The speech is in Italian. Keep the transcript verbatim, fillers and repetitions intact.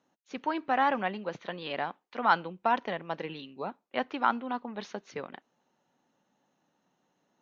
Si può imparare una lingua straniera trovando un partner madrelingua e attivando una conversazione.